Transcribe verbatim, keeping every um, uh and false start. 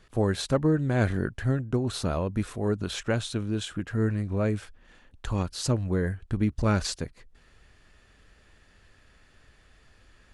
For stubborn matter turned docile before the stress of this returning life, taught somewhere to be plastic.